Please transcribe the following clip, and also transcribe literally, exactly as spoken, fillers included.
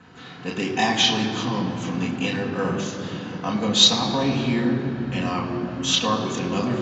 that they actually come from the inner earth. I'm going to stop right here, and I'll start with another